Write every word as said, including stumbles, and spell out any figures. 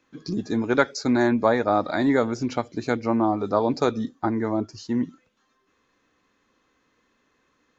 Mitglied im redaktionellen Beirat einiger wissenschaftlicher Journale, darunter die "Angewandte Chemie".